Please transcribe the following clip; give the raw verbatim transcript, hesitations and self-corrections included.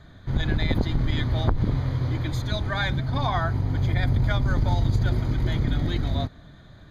than an antique vehicle. You can still drive the car, but you have to cover up all the stuff that would make it illegal.